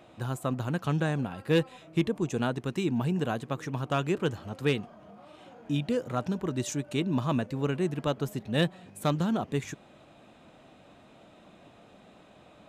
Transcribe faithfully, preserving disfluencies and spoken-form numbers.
දහස් සන්ධාන කණ්ඩායම් නායක හිටපු ජනාධිපති මහින්ද රාජපක්ෂ මහතාගේ ප්‍රධානත්වයෙන්. ඊට රත්නපුර දිස්ත්‍රික්කයෙන් මහා මැතිවරණයට ඉදිරිපත්ව සිටින සන්ධාන අපේක්ෂක